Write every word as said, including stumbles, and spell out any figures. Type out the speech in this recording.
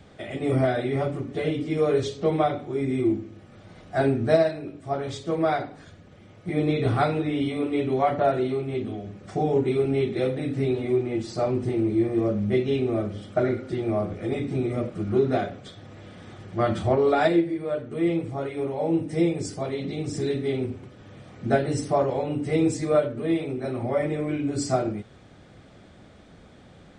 and you have, you have to take your stomach with you. And then for a stomach, you need hungry, you need water, you need food, you need everything, you need something, you are begging or collecting or anything, you have to do that. But whole life you are doing for your own things, for eating, sleeping, that is for own things you are doing, then when you will do service?